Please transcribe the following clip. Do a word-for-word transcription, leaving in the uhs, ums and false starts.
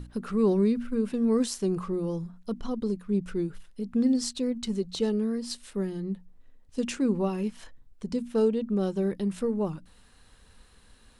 A cruel reproof, and worse than cruel, a public reproof, administered to the generous friend, the true wife, the devoted mother, and for what?